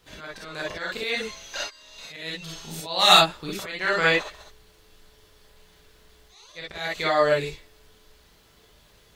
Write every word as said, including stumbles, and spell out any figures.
Knocked down that barricade, and voila, we find Dermite. Get back here already.